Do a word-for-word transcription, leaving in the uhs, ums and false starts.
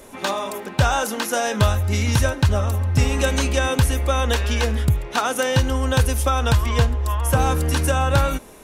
But das uns einmal easier now. Dinga ni ganze Panakieren. Hasa enuna ze Fanafien. Safti Zaran.